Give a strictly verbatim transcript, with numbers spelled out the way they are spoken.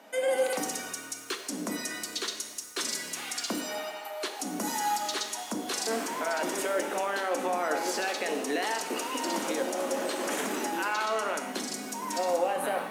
Alright, third corner of our second lap. Here. Aaron. Oh, what's up?